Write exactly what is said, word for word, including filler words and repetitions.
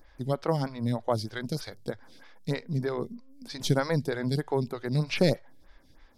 ventiquattro anni, ne ho quasi trentasette e mi devo sinceramente rendere conto che non c'è